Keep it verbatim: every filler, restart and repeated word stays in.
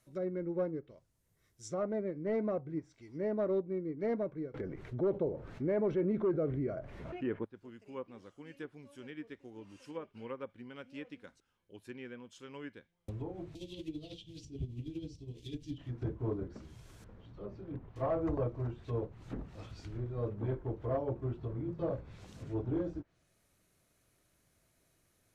Наименувањето. За мене нема блиски, нема роднини, нема пријатели. Готово. Не може никој да влијае. Иако се повикуваат на законите, функционерите кога одлучуваат мора да применат и етика, оцени еден од членовите. Многу подобри начини се регулира со етичките кодекси. Што се правила кои што се виделат некој право кои што меѓутоа во одредени